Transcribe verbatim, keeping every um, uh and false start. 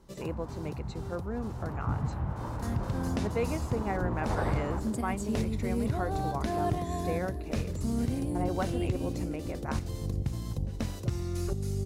able to make it to her room or not. The biggest thing I remember is finding it extremely hard to walk down the staircase, and I wasn't able to make it back.